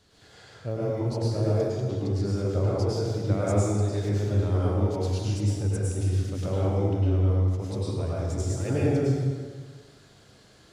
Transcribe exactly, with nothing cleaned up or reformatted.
ähm, ausgeleitet und diese Verdauungszellen, die da sind, sehr viel von der Nahrung auszuschließen, letztlich die Verdauung vorzubereiten. Das ist die eine Hälfte.